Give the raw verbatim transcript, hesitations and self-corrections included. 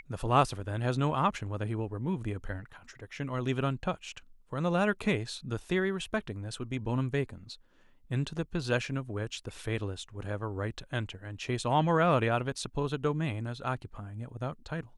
The philosopher, then, has no option whether he will remove the apparent contradiction or leave it untouched, for in the latter case the theory respecting this would be bonum vacans, into the possession of which the fatalist would have a right to enter and chase all morality out of its supposed domain as occupying it without title.